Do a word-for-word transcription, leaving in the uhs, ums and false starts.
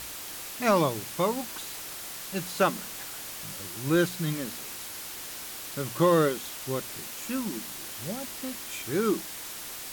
Hello, folks. It's summertime, but listening is easy. Of course, what to choose is what to choose.